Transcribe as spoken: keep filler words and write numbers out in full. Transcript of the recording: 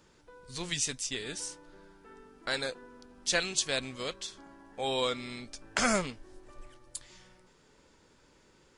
so wie es jetzt hier ist, eine Challenge werden wird. Und